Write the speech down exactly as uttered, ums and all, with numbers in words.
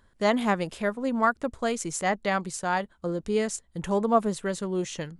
Then, having carefully marked the place, he sat down beside Alypius and told him of his resolution.